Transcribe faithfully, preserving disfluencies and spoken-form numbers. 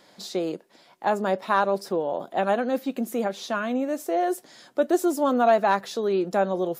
shape as my paddle tool. And I don't know if you can see how shiny this is, but this is one that I've actually done a little